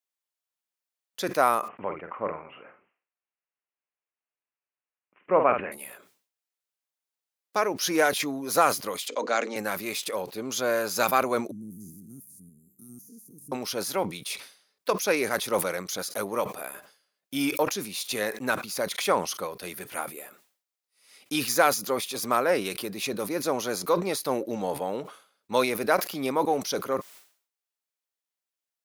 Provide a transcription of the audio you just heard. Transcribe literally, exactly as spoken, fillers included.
Czyta Wojtek Chorąży. Wprowadzenie. Paru przyjaciół zazdrość ogarnie na wieść o tym, że zawarłem... Co muszę zrobić, to przejechać rowerem przez Europę. I oczywiście napisać książkę o tej wyprawie. Ich zazdrość zmaleje, kiedy się dowiedzą, że zgodnie z tą umową moje wydatki nie mogą przekroczyć